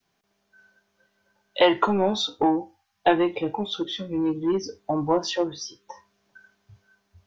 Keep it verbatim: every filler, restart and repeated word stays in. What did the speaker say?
Elle commence au avec la construction d'une église en bois sur le site.